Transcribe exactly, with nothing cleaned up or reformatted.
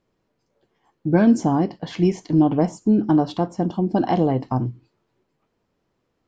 Burnside schließt im Nordwesten an das Stadtzentrum von Adelaide an.